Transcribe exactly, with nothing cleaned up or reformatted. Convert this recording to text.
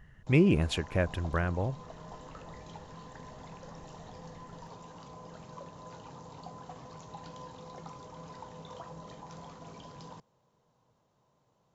"Me," answered Captain Bramble.